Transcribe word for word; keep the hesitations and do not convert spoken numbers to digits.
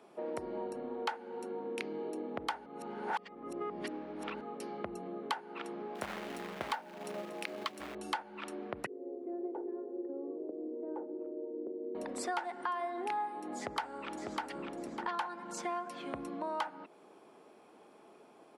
Till the eyelids close, I wanna tell you more.